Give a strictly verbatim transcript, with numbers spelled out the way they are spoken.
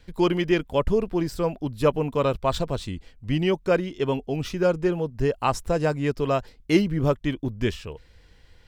কর্মীদের কঠোর পরিশ্রম উদযাপন করার পাশাপাশি বিনিয়োগকারী এবং অংশীদারদের মধ্যে আস্থা জাগিয়ে তোলা এই বিভাগটির উদ্দেশ্য।